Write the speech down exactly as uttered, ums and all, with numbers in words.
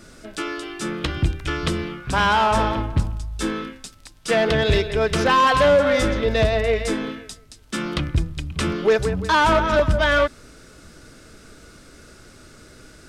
How generally could child originate without a foundation?